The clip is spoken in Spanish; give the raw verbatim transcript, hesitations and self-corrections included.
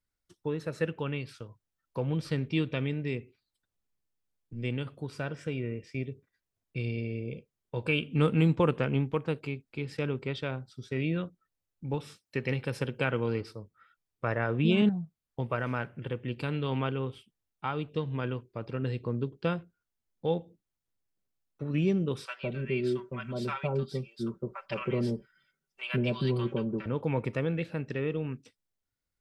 podés hacer con eso, como un sentido también de, de no excusarse y de decir, eh, ok, no, no importa, no importa qué qué sea lo que haya sucedido, vos te tenés que hacer cargo de eso, para bien Claro. o para mal, replicando malos hábitos, malos patrones de conducta, o pudiendo salir salir de de esos esos malos malos hábitos hábitos y y esos esos patrones patrones negativos de negativos de conducta, conducta. ¿no? Como que también deja entrever un,